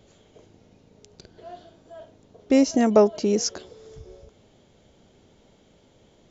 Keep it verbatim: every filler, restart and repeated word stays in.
песня балтийск